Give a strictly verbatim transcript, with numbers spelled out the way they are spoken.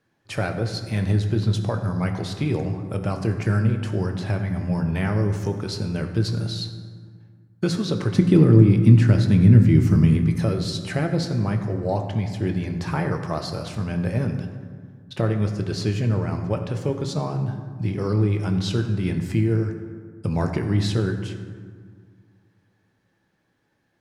Travis and his business partner Michael Steele about their journey towards having a more narrow focus in their business. This was a particularly interesting interview for me because Travis and Michael walked me through the entire process from end to end, starting with the decision around what to focus on, the early uncertainty and fear, the market research,